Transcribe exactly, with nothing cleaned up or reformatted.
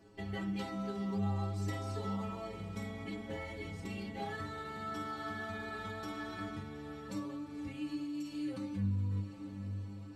También tu voz es hoy mi felicidad.